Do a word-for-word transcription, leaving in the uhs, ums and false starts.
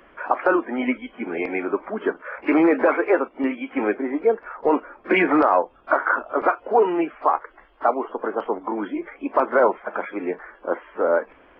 абсолютно нелегитимный, я имею в виду Путин, тем не менее даже этот нелегитимный президент, он признал как законный факт того, что произошло в Грузии, и поздравил Саакашвили с